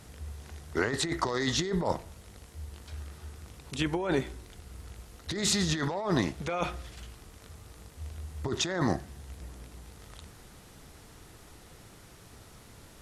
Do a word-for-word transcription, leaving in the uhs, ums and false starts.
Reci koji džibo? Džiboni. Ti si džiboni? Da. Po čemu?